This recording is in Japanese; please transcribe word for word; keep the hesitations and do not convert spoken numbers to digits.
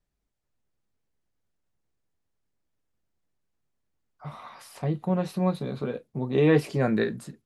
あー最高な質問ですね、それ。僕 エーアイ 好きなんで、じ